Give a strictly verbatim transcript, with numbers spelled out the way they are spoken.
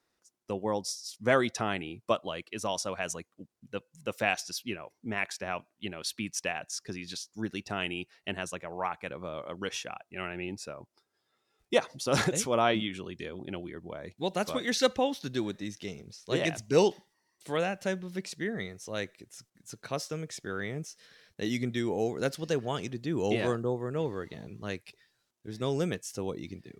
the world's very tiny, but like is also has like the the fastest, you know, maxed out, you know, speed stats because he's just really tiny and has like a rocket of a, a wrist shot. You know what I mean? So yeah, so that's what I usually do in a weird way. Well, that's but, what you're supposed to do with these games. Like yeah. It's built for that type of experience. Like it's it's a custom experience that you can do over. That's what they want you to do over yeah. and over and over again. Like there's no limits to what you can do.